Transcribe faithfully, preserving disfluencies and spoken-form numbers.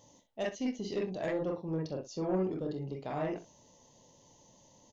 Er zieht sich irgendeine Dokumentation über den legalen